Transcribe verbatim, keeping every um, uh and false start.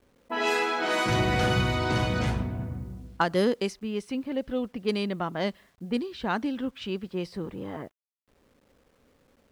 අද S B S Sinhala ප්‍රවෘත්ති ගෙනෙන මම දිනේෂ් ආදිල් රුක්ෂී විජේසූරිය.